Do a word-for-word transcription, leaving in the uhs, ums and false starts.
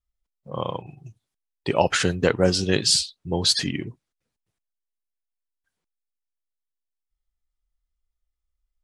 um, the option that resonates most to you.